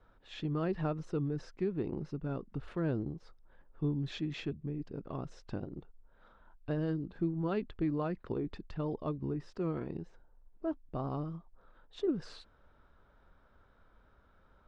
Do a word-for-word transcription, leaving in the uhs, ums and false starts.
She might have some misgivings about the friends whom she should meet at Ostend, and who might be likely to tell ugly stories. But bah, she was